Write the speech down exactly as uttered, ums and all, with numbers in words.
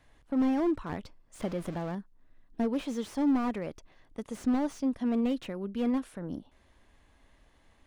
"For my own part," said Isabella, "my wishes are so moderate that the smallest income in nature would be enough for me."